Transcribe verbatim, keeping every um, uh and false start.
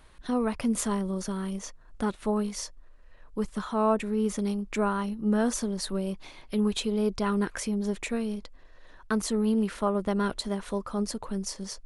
How reconcile those eyes, that voice, with the hard reasoning, dry, merciless way in which he laid down axioms of trade, and serenely followed them out to their full consequences?